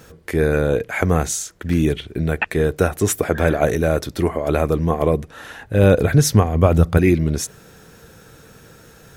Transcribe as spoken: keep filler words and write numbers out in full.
حماس كبير إنك تصطحب هاي العائلات وتروحوا على هذا المعرض. رح نسمع بعد قليل من